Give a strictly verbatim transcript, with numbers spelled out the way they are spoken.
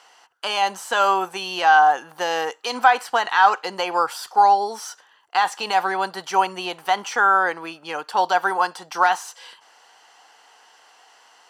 And so the uh, the invites went out, and they were scrolls asking everyone to join the adventure, and we, you know, told everyone to dress